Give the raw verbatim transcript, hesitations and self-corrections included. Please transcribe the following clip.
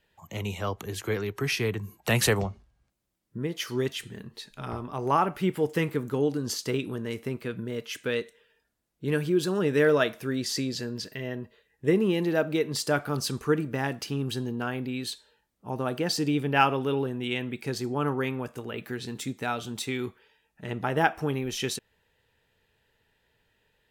Any help is greatly appreciated. Thanks, everyone. Mitch Richmond. Um, a lot of people think of Golden State when they think of Mitch, but, you know, he was only there like three seasons, and then he ended up getting stuck on some pretty bad teams in the nineties, although I guess it evened out a little in the end because he won a ring with the Lakers in two thousand two, and by that point he was just